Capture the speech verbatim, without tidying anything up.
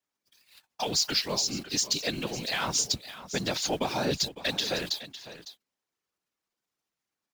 Ausgeschlossen ist die Änderung erst, wenn der Vorbehalt entfällt.